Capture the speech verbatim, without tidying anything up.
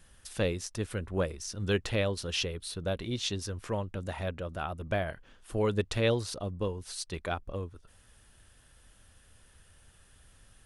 face different ways, and their tails are shaped so that each is in front of the head of the other bear, for the tails of both stick up over them.